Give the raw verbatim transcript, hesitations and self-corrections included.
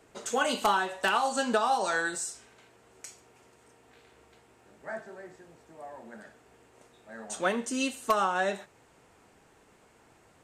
twenty-five thousand dollars. Congratulations to our winner. Player one. twenty-five